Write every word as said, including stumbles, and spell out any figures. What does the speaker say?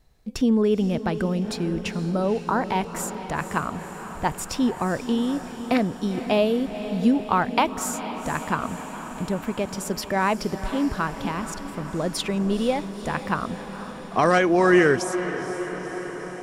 Team leading it by going to tremeu r x dot com. That's T R E M E A U R X dot com. And don't forget to subscribe to the Pain Podcast from bloodstream media dot com. All right, Warriors.